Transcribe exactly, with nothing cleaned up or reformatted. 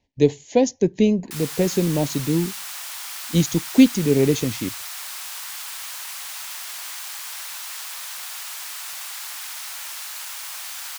the first thing the person must do is to quit the relationship.